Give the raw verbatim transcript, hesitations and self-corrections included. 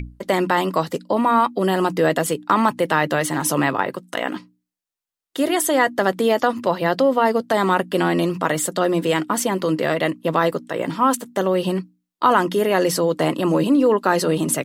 eteenpäin kohti omaa unelmatyötäsi ammattitaitoisena somevaikuttajana. Kirjassa jaettava tieto pohjautuu vaikuttajamarkkinoinnin parissa toimivien asiantuntijoiden ja vaikuttajien haastatteluihin, alan kirjallisuuteen ja muihin julkaisuihin sekä